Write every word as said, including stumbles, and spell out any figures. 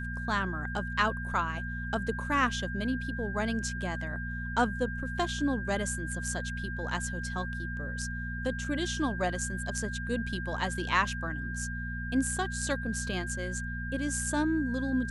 clamor, of outcry, of the crash of many people running together, of the professional reticence of such people as hotel keepers, the traditional reticence of such good people as the Ashburnhams. In such circumstances, it is some little